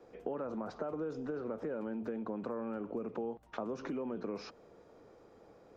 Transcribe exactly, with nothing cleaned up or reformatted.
Horas más tarde, desgraciadamente, encontraron el cuerpo a dos kilómetros